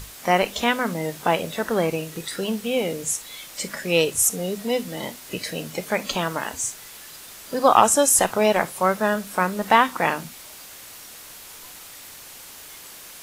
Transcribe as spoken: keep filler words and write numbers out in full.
Edit camera move by interpolating between views to create smooth movement between different cameras. We will also separate our foreground from the background.